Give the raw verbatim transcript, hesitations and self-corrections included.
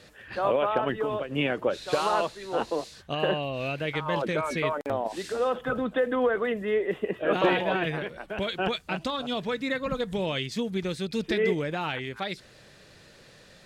Ciao, allora Fabio. Siamo in compagnia qua. Ciao, ciao. Massimo. Oh, dai, che ciao, bel terzetto. Li conosco tutte e due, quindi dai, dai. Pu- pu- Antonio, puoi dire quello che vuoi subito su tutte sì. e due, dai, fai